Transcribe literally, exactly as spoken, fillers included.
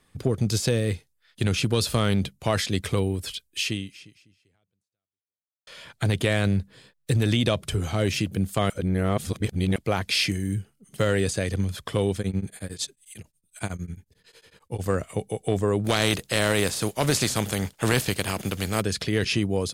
Important to say, you know, she was found partially clothed. She, she, she, she had been. And again, in the lead up to how she'd been found, you know, in a black shoe, various items of clothing, as you know, um, over over a wide area. So obviously something horrific had happened. I mean, that is clear. She was